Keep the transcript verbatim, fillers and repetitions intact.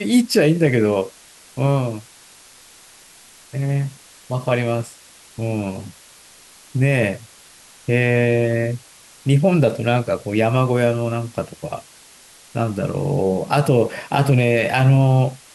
いいっちゃいいんだけど、うん。ね、わかります。うん。ねえ、えー、日本だとなんかこう山小屋のなんかとか、なんだろう。あと、あとね、あの、